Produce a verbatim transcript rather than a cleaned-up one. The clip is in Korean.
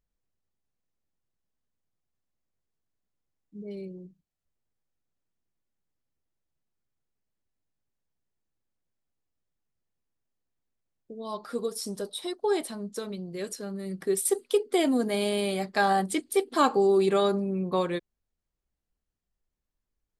네. 와, 그거 진짜 최고의 장점인데요. 저는 그 습기 때문에 약간 찝찝하고 이런 거를